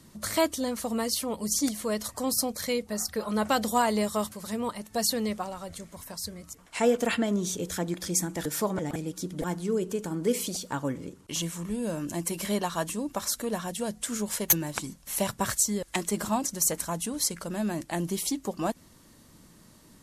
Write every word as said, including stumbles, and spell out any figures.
traite l'information aussi, il faut être concentré parce qu'on n'a pas droit à l'erreur. Il faut vraiment être passionné par la radio pour faire ce métier. Hayat Rahmani est traductrice inter de forme. L'équipe de radio était un défi à relever. J'ai voulu euh, intégrer la radio parce que la radio a toujours fait de ma vie. Faire partie intégrante de cette radio, c'est quand même un, un défi pour moi.